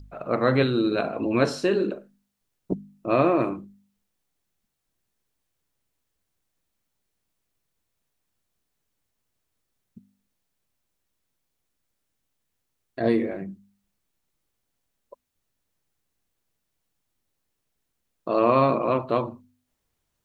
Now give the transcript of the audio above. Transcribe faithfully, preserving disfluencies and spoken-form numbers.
الراجل ممثل. اه. ايوه ايوه. اه اه طبعا.